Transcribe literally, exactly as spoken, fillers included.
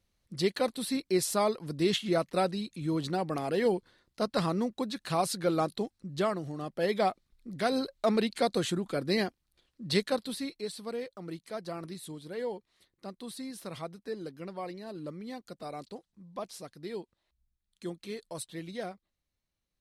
ਜੇਕਰ ਤੁਸੀਂ ਇਸ ਸਾਲ ਵਿਦੇਸ਼ ਯਾਤਰਾ ਦੀ ਯੋਜਨਾ ਬਣਾ ਰਹੇ ਹੋ ਤਾਂ ਤੁਹਾਨੂੰ ਕੁਝ ਖਾਸ ਗੱਲਾਂ ਤੋਂ ਜਾਣੂ ਹੋਣਾ ਪਏਗਾ। ਗੱਲ ਅਮਰੀਕਾ ਤੋਂ ਸ਼ੁਰੂ ਕਰਦੇ ਹਾਂ। ਜੇਕਰ ਤੁਸੀਂ ਇਸ ਵਰੇ ਅਮਰੀਕਾ ਜਾਣ ਦੀ ਸੋਚ ਰਹੇ ਹੋ ਤਾਂ ਤੁਸੀਂ ਸਰਹੱਦ ਤੇ ਲੱਗਣ ਵਾਲੀਆਂ ਲੰਮੀਆਂ ਕਤਾਰਾਂ ਤੋਂ ਬਚ ਸਕਦੇ ਹੋ, ਕਿਉਂਕਿ ਆਸਟ੍ਰੇਲੀਆ